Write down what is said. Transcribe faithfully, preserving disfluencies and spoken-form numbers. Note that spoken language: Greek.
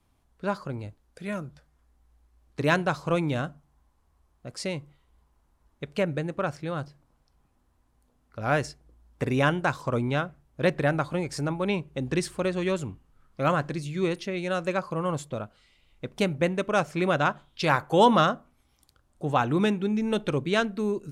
Πόσα χρόνια? τριάντα. τριάντα χρόνια, εντάξει, έπιανε πέντε πρωταθλήματα. Καταλάβες, τριάντα χρόνια, ρε τριάντα χρόνια, ξέρετε να μπονεί, εν τρεις φορές ο γιος μου. Έκανα τρεις γιου έτσι και έγινα δέκα χρονών ως τώρα. Έπιανε πέντε πρωταθλήματα και ακόμα κουβαλούμε την νοοτροπία του